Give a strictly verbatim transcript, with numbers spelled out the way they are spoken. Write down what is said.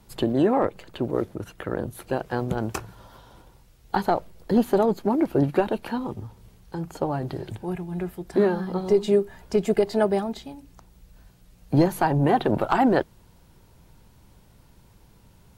to New York to work with Karinska, and then I thought, he said, oh, it's wonderful, you've got to come. And so I did. What a wonderful time. Yeah, uh, did you did you get to know Balanchine? Yes, I met him, but I met